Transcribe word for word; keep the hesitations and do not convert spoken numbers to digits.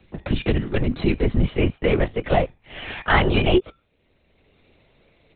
You're going to run in two businesses, theoretically. And you need